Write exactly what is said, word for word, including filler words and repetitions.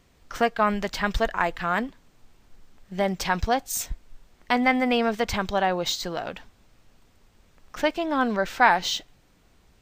click on the template icon, then Templates, and then the name of the template I wish to load. Clicking on Refresh